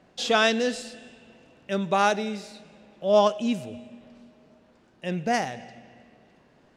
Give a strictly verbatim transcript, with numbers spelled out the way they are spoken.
Shyness embodies all evil and bad.